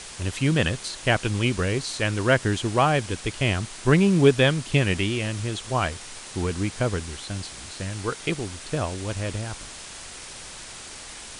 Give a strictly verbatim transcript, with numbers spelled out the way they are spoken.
In a few minutes, Captain Libres and the wreckers arrived at the camp, bringing with them Kennedy and his wife, who had recovered their senses and were able to tell what had happened.